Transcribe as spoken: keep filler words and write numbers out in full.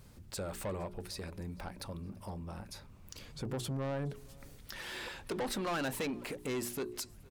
uh, follow-up obviously had an impact on, on that. So bottom line? The bottom line, I think, is that